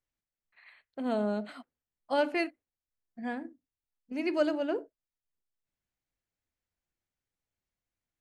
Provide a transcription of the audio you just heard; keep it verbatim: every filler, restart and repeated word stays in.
हाँ, और फिर हाँ, नहीं, नहीं, बोलो, बोलो।